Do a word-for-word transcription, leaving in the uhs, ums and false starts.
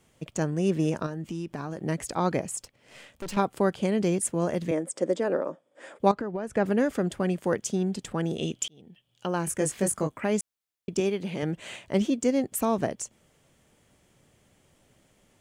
Mike Dunleavy on the ballot next August. The top four candidates will advance to the general. Walker was governor from twenty fourteen to twenty eighteen. Alaska's fiscal crisis predated him, and he didn't solve it.